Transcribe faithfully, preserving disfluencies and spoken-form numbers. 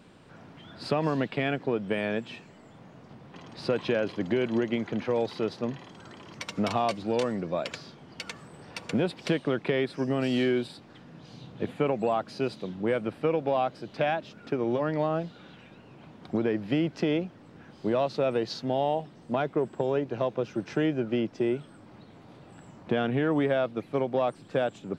Some are mechanical advantage, such as the good rigging control system and the Hobbs lowering device. In this particular case, we're going to use a fiddle block system. We have the fiddle blocks attached to the lowering line with a V T. We also have a small micro pulley to help us retrieve the V T. Down here we have the fiddle blocks attached to the